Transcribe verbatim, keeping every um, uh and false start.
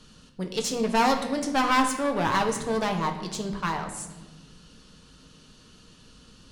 When itching developed, went to the hospital where I was told I had itching piles.